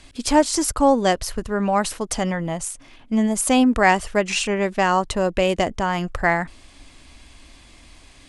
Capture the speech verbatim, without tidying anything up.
She touched his cold lips with remorseful tenderness, and in the same breath registered a vow to obey that dying prayer.